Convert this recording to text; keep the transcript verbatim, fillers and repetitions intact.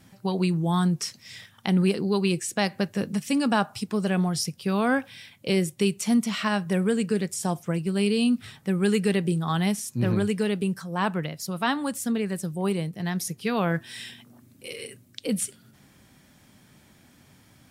what we want and we what we expect. But the, the thing about people that are more secure is they tend to have, they're really good at self-regulating. They're really good at being honest. They're mm-hmm. really good at being collaborative. So if I'm with somebody that's avoidant and I'm secure, it, it's